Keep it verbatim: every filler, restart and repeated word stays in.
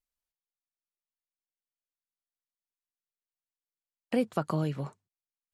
Ritvakoivu.